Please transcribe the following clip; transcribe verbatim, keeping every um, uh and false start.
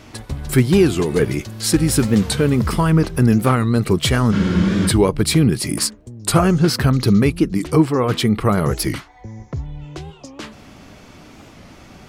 For years already, cities have been turning climate and environmental challenges into opportunities. Time has come to make it the overarching priority.